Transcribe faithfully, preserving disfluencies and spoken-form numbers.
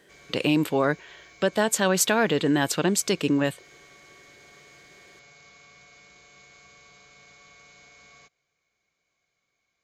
to aim for, but that's how I started, and that's what I'm sticking with.